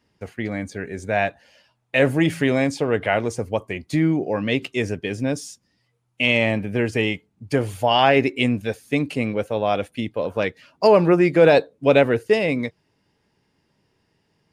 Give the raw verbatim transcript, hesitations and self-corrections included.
the freelancer is that every freelancer, regardless of what they do or make, is a business. And there's a divide in the thinking with a lot of people of like, oh, I'm really good at whatever thing.